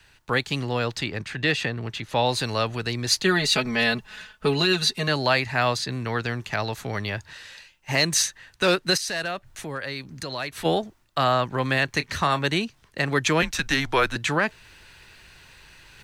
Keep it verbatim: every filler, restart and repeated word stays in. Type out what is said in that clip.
breaking loyalty and tradition when she falls in love with a mysterious young man who lives in a lighthouse in Northern California. Hence the, the setup for a delightful uh, romantic comedy. And we're joined today by the director